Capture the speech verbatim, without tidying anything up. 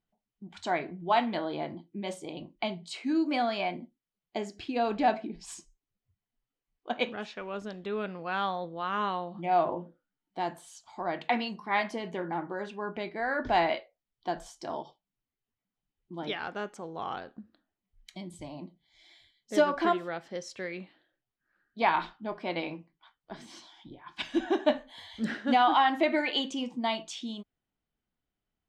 sorry, one million missing and two million as P O Ws. Like, Russia wasn't doing well. Wow. No, that's horrendous. I mean, granted, their numbers were bigger, but that's still like, yeah, that's a lot. Insane. They so have a pretty com- rough history. Yeah, no kidding. Yeah. Now, on February eighteenth, nineteen